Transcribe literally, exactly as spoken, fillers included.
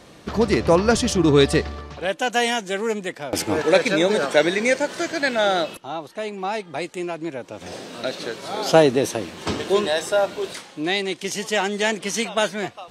খোঁজে তল্লাশি শুরু হয়েছে। रहता था यहाँ जरूर हम देखा उसको। बोला कि नियमित फैमिली नहीं था करने ना। हाँ उसका एक माँ एक भाई तीन आदमी रहता था। अच्छा अच्छा। शायद ऐसा ही। ऐसा कुछ नहीं नहीं किसी से अनजान किसी के पास में